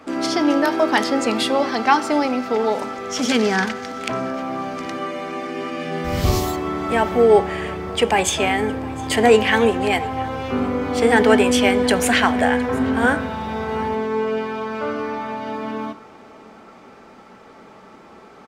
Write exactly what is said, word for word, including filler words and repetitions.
这是您的汇款申请书，很高兴为您服务。谢谢你啊。要不就把钱存在银行里面，身上多点钱总是好的啊。